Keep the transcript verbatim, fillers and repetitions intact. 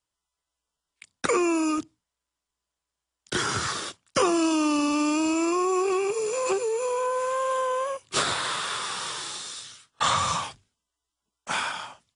끝.